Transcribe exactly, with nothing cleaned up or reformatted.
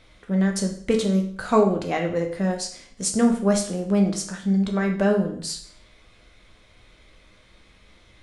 It were not so bitterly cold, he added with a curse. This north-westerly wind has gotten into my bones.